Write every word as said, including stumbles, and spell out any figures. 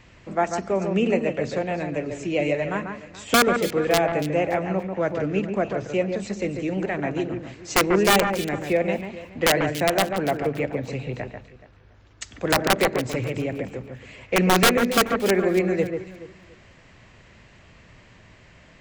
básicos miles de personas en Andalucía y además solo se podrá atender a unos cuatro mil cuatrocientos sesenta y uno granadinos, según las estimaciones realizadas por la propia consejera. Por la propia consejería, perdón. El modelo impuesto por el Gobierno de